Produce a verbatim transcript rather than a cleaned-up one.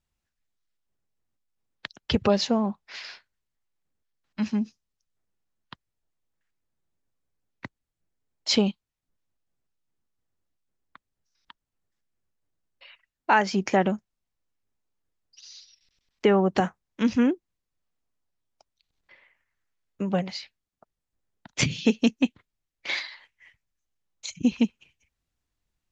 ¿Qué pasó? Ujú. Sí. Ah, sí, claro. De Bogotá. Ujú. Bueno, sí. Sí. Sí.